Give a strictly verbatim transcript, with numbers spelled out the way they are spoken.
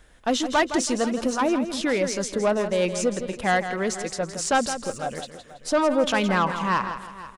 I should like to see them because I am curious as to whether they exhibit the characteristics of the subsequent letters, some of which I now have.